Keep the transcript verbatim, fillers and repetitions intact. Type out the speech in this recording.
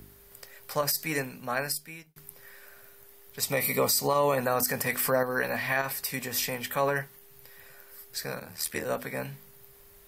plus speed and minus speed. Just make it go slow, and now it's going to take forever and a half to just change color. Just going to speed it up again.